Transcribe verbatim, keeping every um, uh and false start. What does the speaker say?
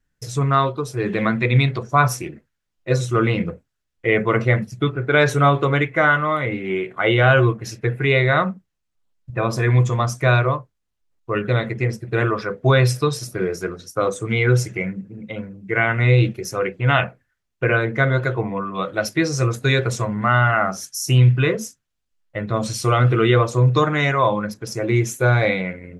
son autos eh, de mantenimiento fácil. Eso es lo lindo. Eh, por ejemplo, si tú te traes un auto americano y hay algo que se te friega, te va a salir mucho más caro por el tema de que tienes que traer los repuestos este, desde los Estados Unidos y que en, engrane y que sea original. Pero en cambio acá como lo- las piezas de los Toyota son más simples, entonces solamente lo llevas a un tornero, a un especialista